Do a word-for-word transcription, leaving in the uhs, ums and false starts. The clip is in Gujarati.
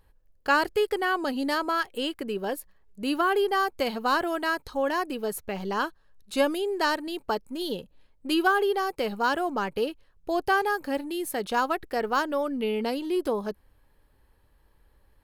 કાર્તિકના મહિનામાં એક દિવસ, દિવાળીના તહેવારોના થોડા દિવસ પહેલાં, જમીનદારની પત્નીએ દિવાળીના તહેવારો માટે પોતાના ઘરની સજાવટ કરવાનો નિર્ણય લીધો હતો.